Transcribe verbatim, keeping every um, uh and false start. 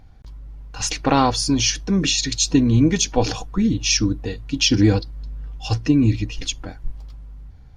Тасалбараа авсан шүтэн бишрэгчдийн ингэж болохгүй шүү дээ гэж Рёд хотын иргэд хэлж байв.